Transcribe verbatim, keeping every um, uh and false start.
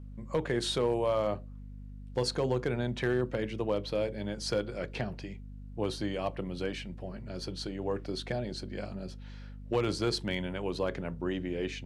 Okay, so uh, let's go look at an interior page of the website, and it said a county was the optimization point. And I said, so you worked this county? He said, yeah. And I said, what does this mean? And it was like an abbreviation